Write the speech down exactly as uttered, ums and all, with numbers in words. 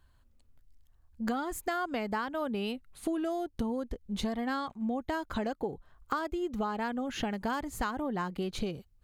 ઘાસના મેદાનોને ફૂલો, ધોધ, ઝરણાં, મોટા ખડકો આદિ દ્વારાનો શણગાર સારો લાગે છે.